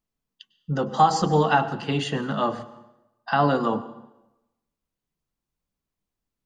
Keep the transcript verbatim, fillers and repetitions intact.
The possible application of alleloplasty